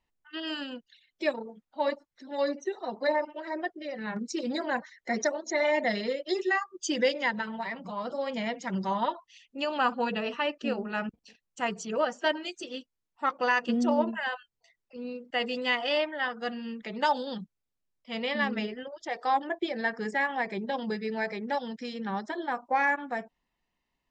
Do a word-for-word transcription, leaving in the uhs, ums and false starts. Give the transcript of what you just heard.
Ừm, kiểu, hồi hồi trước ở quê em cũng hay mất điện lắm chị, nhưng mà cái chõng tre đấy ít lắm, chỉ bên nhà bà ngoại em có thôi, nhà em chẳng có. Nhưng mà hồi đấy hay Ừ. kiểu làm trải chiếu ở sân ấy chị, hoặc là cái chỗ Ừ. mà ừm, tại vì nhà em là gần cánh đồng, thế nên là Ừ. mấy lũ trẻ con mất điện là cứ ra ngoài cánh đồng, bởi vì ngoài cánh đồng thì nó rất là quang và